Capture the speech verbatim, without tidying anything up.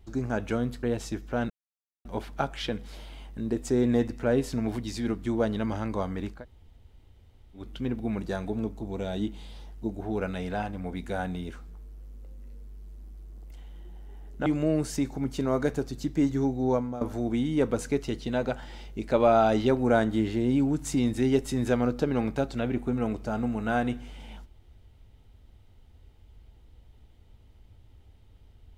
uzwi nka Joint Leadership Plan of Action, ndetse Ned Price n'umuvugizi w'ibiro by'ububanyi n'amahanga wa Amerika ubutumire bw'umuryango umwe bw'uburayi bwo guhura na Iran mu biganiro. Uyu munsi ku mukino wa gatatu ikipe y'igihugu w'Amavubi ya basket yakinaga ikaba yawurangije yiwutsinze yatsinze amanota mirongo itatu n'abiri kuri mirongo itanu n'umunani